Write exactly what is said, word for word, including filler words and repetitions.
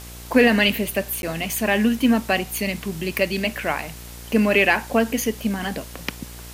Quella manifestazione sarà l'ultima apparizione pubblica di McRae, che morirà qualche settimana dopo.